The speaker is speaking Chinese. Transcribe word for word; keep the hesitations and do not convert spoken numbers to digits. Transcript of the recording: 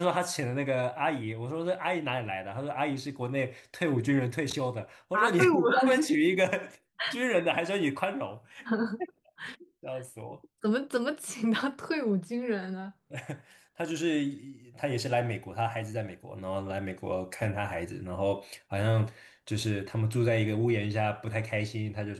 说他请的那个阿姨，我说这阿姨哪里来的？他说阿姨是国内退伍军人退休的。我说啊，你对我 专门娶一个军人的，还说你宽容，笑死我。怎么怎么请到退伍军人呢？他就是他也是来美国，他孩子在美国，然后来美国看他孩子，然后好像就是他们住在一个屋檐下不太开心，他就